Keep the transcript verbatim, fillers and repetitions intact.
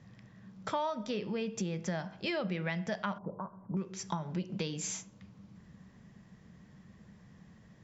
Called Gateway Theatre, it will be rented out to art groups on weekdays.